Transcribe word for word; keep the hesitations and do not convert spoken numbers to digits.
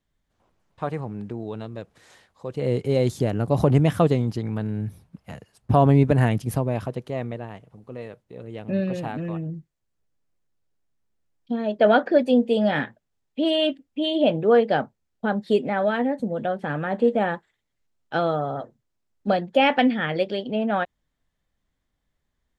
เท่าที่ผมดูนะแบบโค้ดที่ เอ ไอ เขียนแล้วก็คนที่ไม่เข้าใจจริงๆมันเอ่อพอมันมีปัญหาจริงซอฟต์แวร์เขาจะแก้ไม่ได้ผมก็เลยแบบเออยังอืมก็ช้าอืม ก่อนใช่แต่ว่าคือจริงๆอ่ะพี่พี่เห็นด้วยกับความคิดนะว่าถ้าสมมติเราสามารถที่จะเอ่อเหมือนแก้ปัญหาเล็กๆน้อย